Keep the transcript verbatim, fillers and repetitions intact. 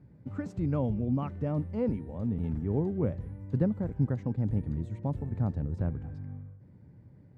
Kristi Noem will knock down anyone in your way. The Democratic Congressional Campaign Committee is responsible for the content of this advertising.